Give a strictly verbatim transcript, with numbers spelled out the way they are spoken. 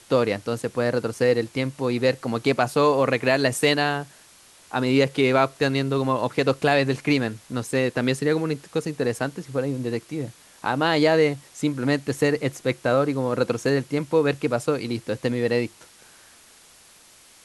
historia. Entonces puedes retroceder el tiempo y ver como qué pasó o recrear la escena a medida que va obteniendo como objetos claves del crimen. No sé, también sería como una int- cosa interesante si fuera un detective. Además, allá de simplemente ser espectador y como retroceder el tiempo, ver qué pasó y listo, este es mi veredicto.